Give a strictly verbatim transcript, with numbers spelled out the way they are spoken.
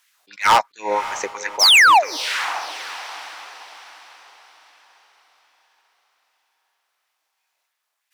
il gatto, queste cose qua, capito?